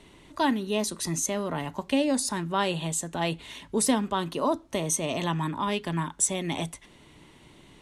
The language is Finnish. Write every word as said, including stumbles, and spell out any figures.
Jokainen Jeesuksen seuraaja kokee jossain vaiheessa tai useampaankin otteeseen elämän aikana sen, että